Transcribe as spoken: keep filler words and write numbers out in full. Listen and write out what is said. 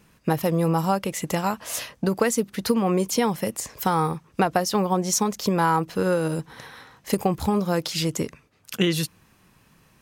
ma famille au Maroc, et cetera. Donc ouais, c'est plutôt mon métier en fait, enfin ma passion grandissante qui m'a un peu euh, fait comprendre qui j'étais. Et juste